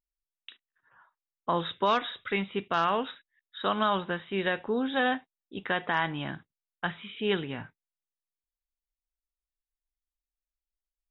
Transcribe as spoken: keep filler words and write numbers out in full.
Els ports principals són els de Siracusa i Catània, a Sicília.